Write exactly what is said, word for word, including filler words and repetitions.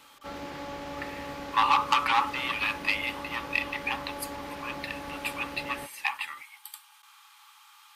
Mahatma Gandhi led the Indian independence movement in the twentieth century.